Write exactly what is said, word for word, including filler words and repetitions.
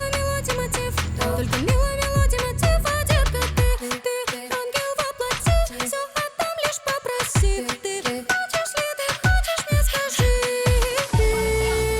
мелодия, мотив, только милая мелодия, мотив. А детка, ты, ты, ангел воплоти, все отдам, лишь попроси. Ты хочешь ли, ты хочешь, мне скажи.